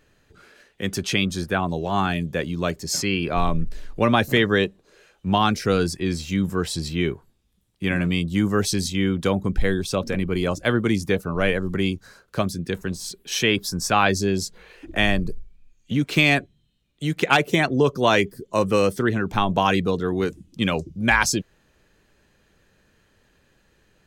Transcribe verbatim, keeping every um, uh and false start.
into changes down the line that you like to see. Um, one of my favorite mantras is you versus you. You know what I mean? You versus you. Don't compare yourself to anybody else. Everybody's different, right? Everybody comes in different shapes and sizes, and you can't. You can, I can't look like uh, the three hundred pound bodybuilder with, you know, massive